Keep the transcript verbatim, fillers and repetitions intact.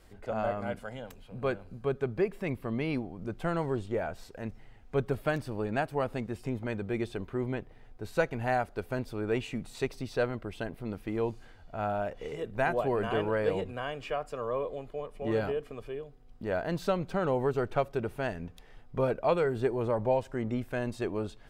Come back um, night for him. So, but yeah. but the big thing for me, the turnovers, yes, and but defensively, and that's where I think this team's made the biggest improvement. The second half, defensively, they shoot sixty-seven percent from the field. Uh, it, that's what, where it nine, derailed. They hit nine shots in a row at one point, Florida yeah. did, from the field? Yeah, and some turnovers are tough to defend. But others, it was our ball screen defense. It was